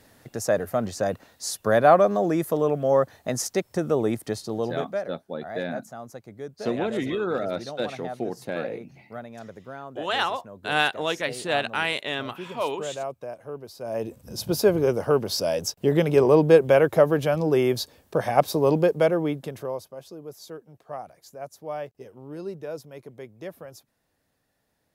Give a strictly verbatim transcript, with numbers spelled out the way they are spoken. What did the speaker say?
insecticide or fungicide, spread out on the leaf a little more and stick to the leaf just a little yeah, bit better. Stuff like right? that. That sounds like a good thing. So what are your uh, special forte? Running onto the ground. Well, no uh, like I said, I am now, if you can host. Spread out that herbicide, specifically the herbicides, you're going to get a little bit better coverage on the leaves, perhaps a little bit better weed control, especially with certain products. That's why it really does make a big difference.